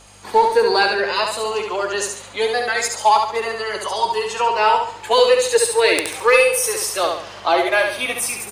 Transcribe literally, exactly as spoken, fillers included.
Quilted leather, absolutely gorgeous. You have that nice cockpit in there. It's all digital now. twelve inch display, train system. Uh, you're going to have heated seats.